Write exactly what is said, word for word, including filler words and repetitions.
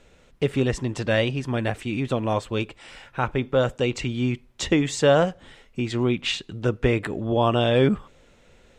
If you're listening today, he's my nephew. He was on last week. Happy birthday to you too, sir. He's reached the big one oh.